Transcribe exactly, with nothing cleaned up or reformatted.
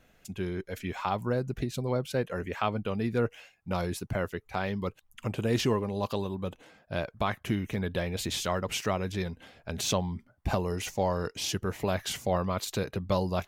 do if you have read the piece on the website, or if you haven't done either, now is the perfect time. But on today's show, we're going to look a little bit uh, back to kind of dynasty startup strategy and and some pillars for Superflex formats to, to build that